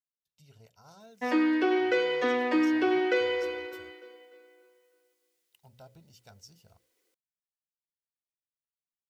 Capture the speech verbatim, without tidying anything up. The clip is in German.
Die Realseite. Und da bin ich ganz sicher,